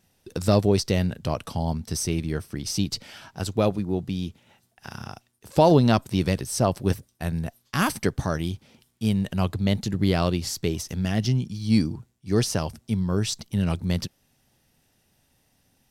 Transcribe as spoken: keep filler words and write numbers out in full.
the voice den dot com to save your free seat. As well, we will be uh, following up the event itself with an after party in an augmented reality space. Imagine you yourself immersed in an augmented